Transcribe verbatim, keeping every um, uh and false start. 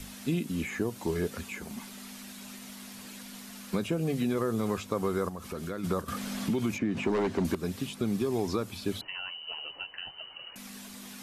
и еще кое о чем. Начальник генерального штаба вермахта Гальдер, будучи человеком педантичным, делал записи в